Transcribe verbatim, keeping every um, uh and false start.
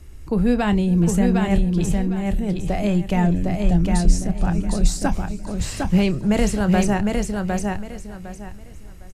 Kun hyvän ihmisen, hyvän merkki, ihmisen merkki, että ei käy tämmöisissä paikoissa. Hei, Meresilan Väsä, Meresilan Väsä.